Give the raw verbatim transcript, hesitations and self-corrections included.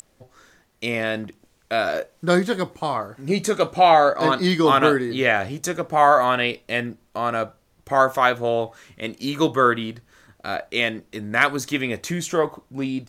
and uh, no, he took a par. He took a par on an eagle on birdied. A, yeah, he took a par on a and on a par five hole and eagle birdied, uh, and and that was giving a two stroke lead